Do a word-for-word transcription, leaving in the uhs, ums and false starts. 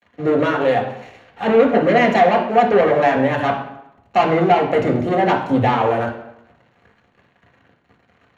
ดีมากเลยอ่ะอันนี้ผมไม่แน่ใจว่าว่าตัวโรงแรมเนี้ยครับตอนนี้เราไปถึงที่ระดับกี่ดาวแล้วนะ